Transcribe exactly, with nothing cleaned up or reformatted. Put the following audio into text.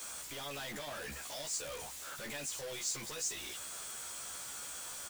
Beyond thy guard, also, against holy simplicity.